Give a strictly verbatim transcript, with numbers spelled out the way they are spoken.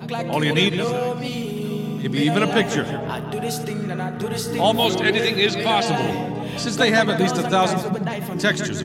All you need, maybe even a picture. Almost anything is possible, since they have at least a thousand textures.